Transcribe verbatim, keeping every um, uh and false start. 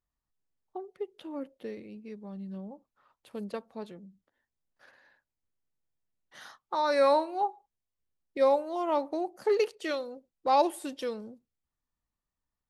컴퓨터 할 때 이게 많이 나와? 전자파중. 아, 영어? 영어라고? 클릭 중, 마우스 중.